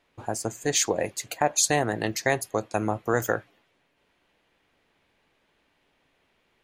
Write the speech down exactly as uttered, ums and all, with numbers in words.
has a fishway to catch salmon and transport them upriver.